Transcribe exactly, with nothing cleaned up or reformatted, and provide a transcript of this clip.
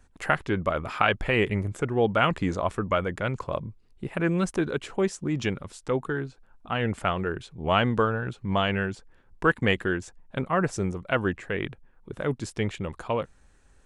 Attracted by the high pay and considerable bounties offered by the gun club, he had enlisted a choice legion of stokers, iron founders, lime burners, miners, brickmakers, and artisans of every trade, without distinction of color.